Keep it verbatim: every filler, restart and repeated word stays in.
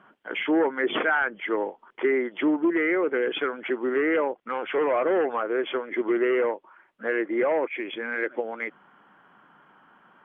suo messaggio che il giubileo deve essere un giubileo non solo a Roma, deve essere un giubileo nelle diocesi, nelle comunità.